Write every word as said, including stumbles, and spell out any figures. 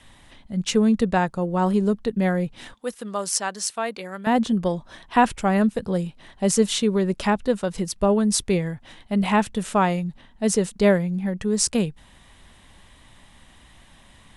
and chewing tobacco while he looked at Mary with the most satisfied air imaginable, half triumphantly, as if she were the captive of his bow and spear, and half defying, as if daring her to escape.